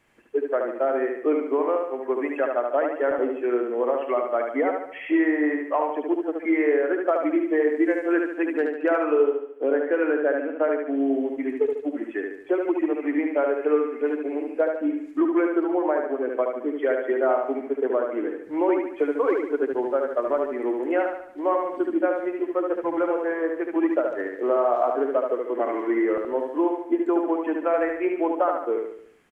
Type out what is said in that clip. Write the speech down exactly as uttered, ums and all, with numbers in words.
sanitare în zonă, în provincia Hatay, chiar aici în orașul Antakya, și au început să fie restabilite, bineînțeles, secvențial rețelele de alimentare cu utilități publice. Cel puțin în privința rețelelor de telecomunicații, lucrurile sunt mult mai bune față de ceea ce era acum câteva zile. Noi, cele două echipe de căutare-salvare din România, nu am întâmpinat niciun fel de problemă de securitate la adresa personalului nostru. Este o concentrare importantă